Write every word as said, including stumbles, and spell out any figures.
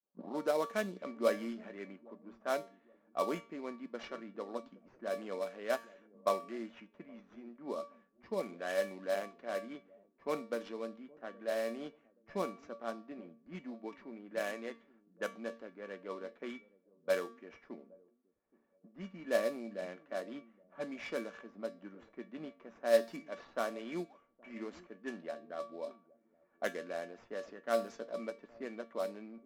ڕووداوەکانی ئەم دوایەی هەرێمی کوردستان ئەوەی پەیوەندی بە شەڕی دەوڵەتی ئیسلامیەوە هەیە بەڵگەیەکی تری زیندووە چۆن لایەن و لایەنکاری، چۆن بەرژەوەندی تاگلایەنی، چۆن سەپاندنی دید و بۆچوونی لایەنێک دەبنەتە گەرە گەورەکەی بەرەو پێشچوون. دیدی لایەن و لایەنکاری هەمیشە لە خزمەت دروستکردنی کەسایەتی ئەفسانەیی و پیرۆزکردنیاندا بووە. ئەگەر لایەنە سیاسیەکان لەسەر ئەم مەترسیە نەتوانن